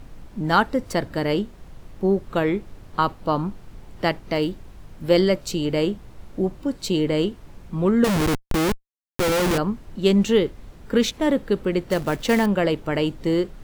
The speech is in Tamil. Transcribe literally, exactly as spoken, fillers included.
நாட்டுச் சர்க்கரை, பூக்கள், அப்பம், தட்டை, வெல்லச்சீடை, உப்புச்சீடை, முள்ளு முறுக்கு, தோயம் என்று கிருஷ்ணருக்கு பிடித்த பட்சணங்களை படைத்து